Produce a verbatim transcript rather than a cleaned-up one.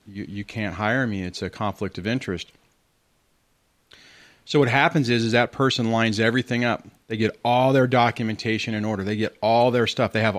you, you can't hire me. It's a conflict of interest. So what happens is, is that person lines everything up. They get all their documentation in order. They get all their stuff. They have